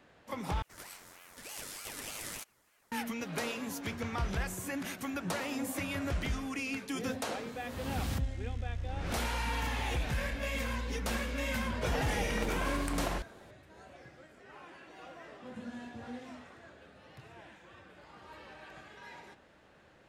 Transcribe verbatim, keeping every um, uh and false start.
From high, from the veins, speaking my lesson from the brain, seeing the beauty through the. Why are you backing up? We don't back up. Hey, you back me up, you back me up, baby. What's the matter?